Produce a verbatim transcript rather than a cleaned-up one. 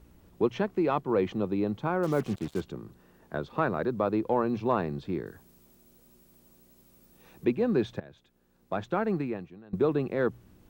We'll check the operation of the entire emergency system, as highlighted by the orange lines here. Begin this test by starting the engine and building air